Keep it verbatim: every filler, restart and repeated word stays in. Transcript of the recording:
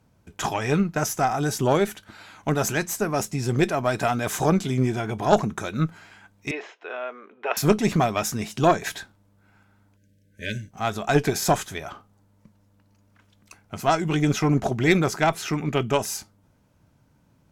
betreuen, dass da alles läuft. Und das Letzte, was diese Mitarbeiter an der Frontlinie da gebrauchen können, ist, ähm, dass wirklich mal was nicht läuft. Ja. Also alte Software. Das war übrigens schon ein Problem, das gab es schon unter DOS.